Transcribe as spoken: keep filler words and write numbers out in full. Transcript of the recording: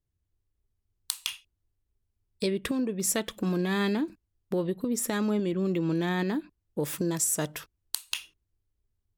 Ebitundu bisatu ku munaana bw'obikubisaamu emirundi munaana ofuna ssatu.